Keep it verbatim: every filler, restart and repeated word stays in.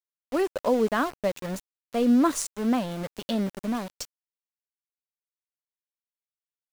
With or without bedrooms, they must remain at the inn for the night.